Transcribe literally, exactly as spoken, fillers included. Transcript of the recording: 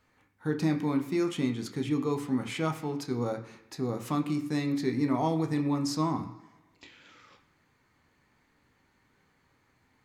her tempo and feel changes, because you'll go from a shuffle to a to a funky thing to, you know, all within one song.